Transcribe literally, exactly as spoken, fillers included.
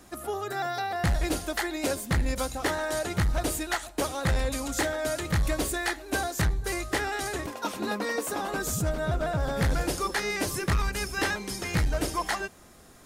انت فين يا زميلي بتعارك، هات سلاح تعالالي وشارك، كان سيبنا عشان بيكارك، احلى ميس على الشنبات مالكوا بيسيبوني في امي، ده الجحود